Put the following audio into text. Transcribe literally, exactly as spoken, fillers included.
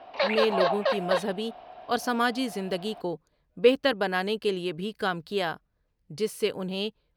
نے لوگوں کی مذہبی اور سماجی زندگی کو بہتر بنانے کے لیے بھی کام کیا، جس سے انہیں